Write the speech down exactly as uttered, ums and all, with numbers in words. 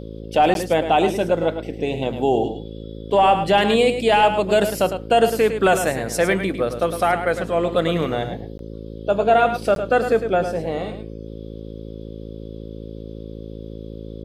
चालीस पैंतालीस अगर रखते हैं वो, तो आप जानिए कि आप अगर सत्तर से प्लस हैं, सत्तर प्लस, तब साठ पैंसठ वालों का नहीं होना है, तब अगर आप सत्तर से प्लस हैं